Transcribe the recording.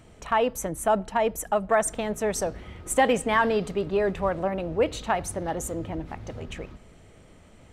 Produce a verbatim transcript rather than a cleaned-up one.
types and subtypes of breast cancer. So studies now need to be geared toward learning which types the medicine can effectively treat.